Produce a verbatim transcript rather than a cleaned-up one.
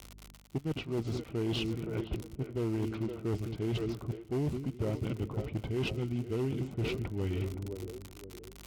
Image registration and invariant representations could both be done in a computationally very efficient way.